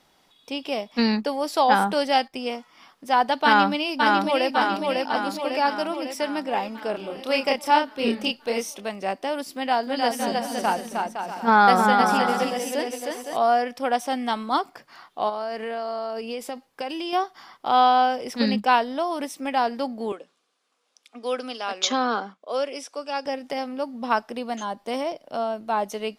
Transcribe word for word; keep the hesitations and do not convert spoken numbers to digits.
ठीक है, हम्म। तो वो सॉफ्ट हाँ हो जाती है। ज्यादा पानी में हाँ नहीं, पानी हाँ थोड़े पानी थोड़े अब उसको क्या करो, मिक्सर में ग्राइंड कर लो, तो एक अच्छा थिक पेस्ट बन जाता है। और उसमें डाल दो लहसुन साथ साथ लहसुन और थोड़ा सा नमक, और ये सब कर लिया। इसको निकाल लो और इसमें डाल दो गुड़, गुड़ मिला लो। अच्छा और इसको क्या करते हैं हम लोग, भाकरी बनाते हैं बाजरे